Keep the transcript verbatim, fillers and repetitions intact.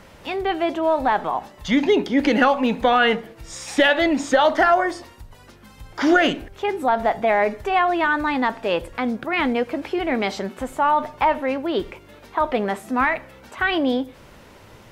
individual level. Do you think you can help me find seven cell towers? Great! Kids love that there are daily online updates and brand new computer missions to solve every week, helping the smart, tiny,